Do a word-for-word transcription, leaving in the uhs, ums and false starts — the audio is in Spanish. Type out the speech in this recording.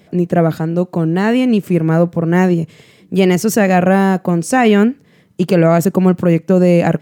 ni trabajando con nadie, ni firmado por nadie. Y en eso se agarra con Zion y que lo hace como el proyecto de Ar-